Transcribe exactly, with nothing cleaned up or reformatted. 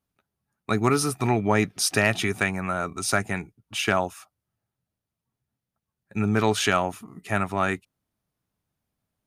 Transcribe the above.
Like, what is this little white statue thing in the, the second shelf? In the middle shelf, kind of like...